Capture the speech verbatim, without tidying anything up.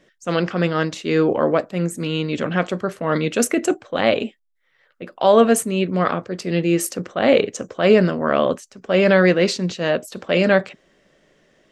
someone coming on to you or what things mean. You don't have to perform. You just get to play. Like all of us need more opportunities to play, to play in the world, to play in our relationships, to play in our